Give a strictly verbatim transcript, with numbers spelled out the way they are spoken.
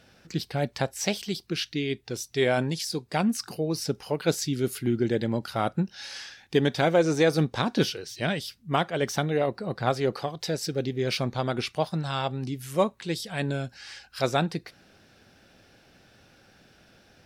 Möglichkeit tatsächlich besteht, dass der nicht so ganz große progressive Flügel der Demokraten, der mir teilweise sehr sympathisch ist. Ja, ich mag Alexandria Ocasio-Cortez, über die wir ja schon ein paar Mal gesprochen haben, die wirklich eine rasante